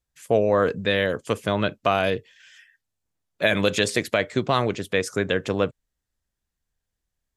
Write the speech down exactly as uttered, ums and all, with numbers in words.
for their fulfillment by and logistics by Coupang, which is basically their delivery